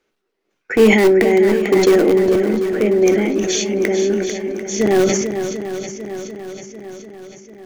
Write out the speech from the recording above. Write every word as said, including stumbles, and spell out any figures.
kwihangana, kugira ubuntu, kwemera inshingano zabo